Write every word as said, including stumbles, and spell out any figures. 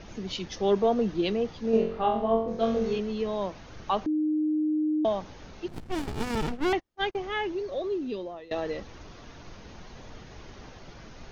Nasıl bir şey? Çorba mı, yemek mi, kahvaltıda mı yeniyor? Sanki her gün onu yiyorlar yani.